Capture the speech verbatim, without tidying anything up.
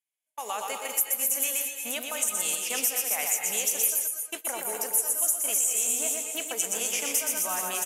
Палатой представителей не позднее, чем за пять месяцев и проводится в воскресенье не позднее, чем за два месяца.